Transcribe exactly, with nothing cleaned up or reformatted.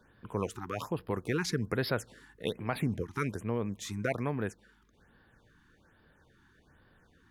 con los trabajos? ¿Por qué las empresas eh, más importantes, no sin dar nombres,